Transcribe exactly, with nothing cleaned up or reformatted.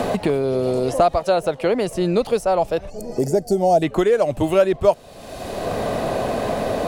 Que ça appartient à la salle Curie, mais c'est une autre salle en fait. Exactement, elle est collée, alors on peut ouvrir les portes.